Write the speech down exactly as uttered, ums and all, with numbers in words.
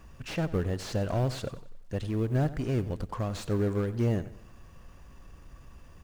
But Shepherd had said also that he would not be able to cross the river again.